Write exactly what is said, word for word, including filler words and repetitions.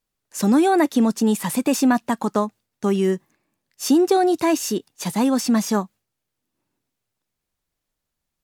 そのような気持ちにさせてしまったことという心情に対し謝罪をしましょう。